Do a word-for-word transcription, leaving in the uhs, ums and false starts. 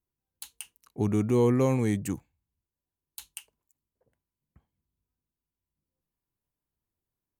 òdòdó ọlọ́run ejò,